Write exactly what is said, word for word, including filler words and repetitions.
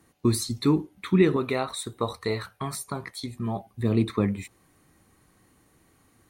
Aussitôt tous les regards se portèrent instinctivement vers l'étoile du Sud.